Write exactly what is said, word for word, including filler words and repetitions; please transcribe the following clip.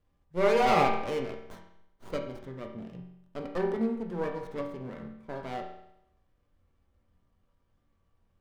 "Voyage, Amos," said Mister Redmayne, and opening the door of his dressing-room, called out,